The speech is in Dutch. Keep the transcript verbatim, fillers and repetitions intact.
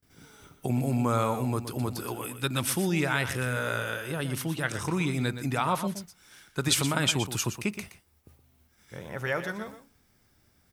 Om, om, uh, om het, om het, dan voel je je eigen, ja, je voelt je eigen groeien in, het, in de avond. Dat is voor mij een soort, een soort kick. Okay, en voor jou, Django?